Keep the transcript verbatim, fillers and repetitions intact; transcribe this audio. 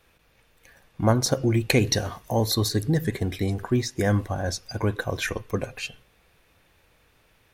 Mansa Uli Keita also significantly increased the empire's agricultural production.